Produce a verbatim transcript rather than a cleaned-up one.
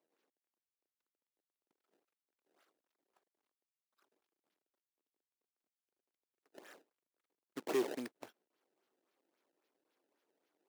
Kesinlikle.